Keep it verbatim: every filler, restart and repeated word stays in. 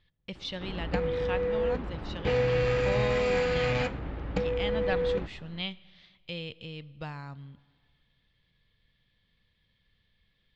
אפשרי לאדם אחד בעולם, זה אפשרי לכל, כי אין אדם שהוא שונה אה, אה, ב...